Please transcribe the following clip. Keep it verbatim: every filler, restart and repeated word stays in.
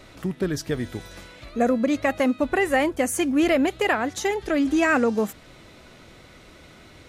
tutte le schiavitù. La rubrica Tempo Presente a seguire metterà al centro il dialogo